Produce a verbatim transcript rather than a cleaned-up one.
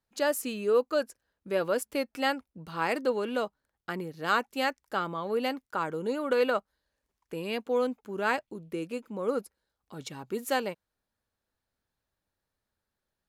च्या सी ई ओ कच वेवस्थेंतल्यान भायर दवरलो आनी रातयांत कामावयल्यान काडूनय उडयलो तें पळोवन पुराय उद्देगीक मळूच अजापीत जालें.